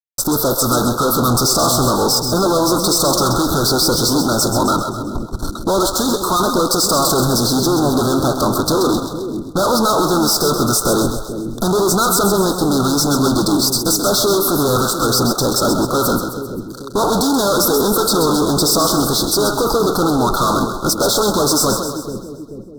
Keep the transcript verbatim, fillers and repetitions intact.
the effects of ibuprofen on testosterone levels and the levels of testosterone precursors such as luteinizing hormone. While it is true that chronic low testosterone has a hugely negative impact on fertility, that was not within the scope of the study, and it is not something that can be reasonably deduced, especially for the average person that takes ibuprofen. What we do know is that infertility and testosterone deficiency are quickly becoming more common, especially in places like